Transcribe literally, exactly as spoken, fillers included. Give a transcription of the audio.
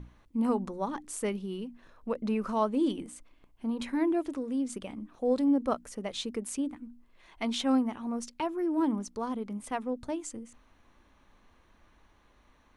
"No blots," said he. "What do you call these?" And he turned over the leaves again, holding the book so that she could see them, and showing that almost every one was blotted in several places.